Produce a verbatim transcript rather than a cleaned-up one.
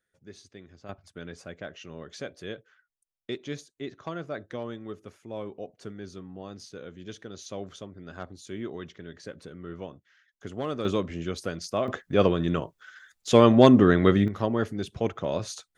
this thing has happened to me, and I take action or accept it. It just, it's kind of that going with the flow optimism mindset of you're just going to solve something that happens to you, or you're just going to accept it and move on. Because one of those options, you're staying stuck, the other one, you're not. So I'm wondering whether you can come away from this podcast